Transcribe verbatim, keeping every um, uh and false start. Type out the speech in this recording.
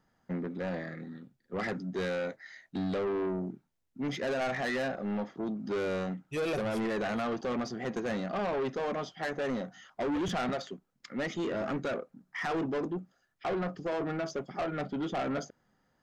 اقسم بالله يعني الواحد آه، لو مش قادر على حاجة المفروض آه، يقول لك تمام مش يبعد عنها ويطور نفسه في حتة تانية اه ويطور نفسه في حاجة تانية او يدوس على نفسه. ماشي آه، انت حاول برضو، حاول انك تطور من نفسك وحاول انك تدوس على نفسك